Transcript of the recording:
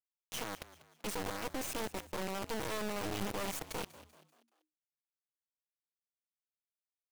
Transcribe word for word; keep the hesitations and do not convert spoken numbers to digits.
King is a wide receiver for Northern Illinois University.